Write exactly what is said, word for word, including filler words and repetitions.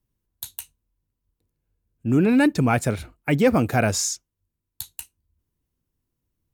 Nunannen tumatir a gefen karas.